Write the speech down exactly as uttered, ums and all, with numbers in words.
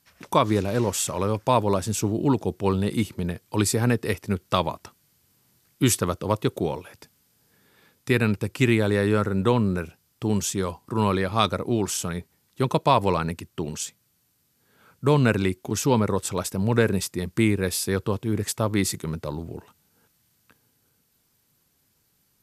kuka vielä elossa oleva paavolaisen suvun ulkopuolinen ihminen olisi hänet ehtinyt tavata. Ystävät ovat jo kuolleet. Tiedän, että kirjailija Jörn Donner tunsi jo runoilija Hagar Olssonin, jonka paavolainenkin tunsi. Donner liikkui suomenruotsalaisten modernistien piireissä jo tuhatyhdeksänsataaviisikymmentäluvulla.